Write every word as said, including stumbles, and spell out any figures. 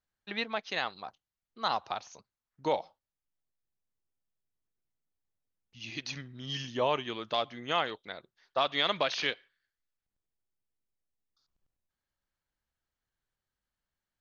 Bir makinen var. Ne yaparsın? Go. yedi milyar yılı. Daha dünya yok nerede? Daha dünyanın başı.